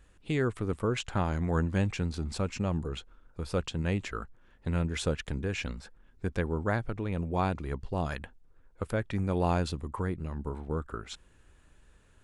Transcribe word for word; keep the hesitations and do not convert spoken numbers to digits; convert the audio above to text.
Here, for the first time, were inventions in such numbers, of such a nature, and under such conditions, that they were rapidly and widely applied, affecting the lives of a great number of workers.